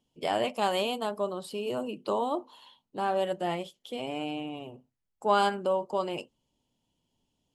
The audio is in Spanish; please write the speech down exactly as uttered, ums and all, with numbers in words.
ya de cadena, conocidos y todo, la verdad es que cuando, cone-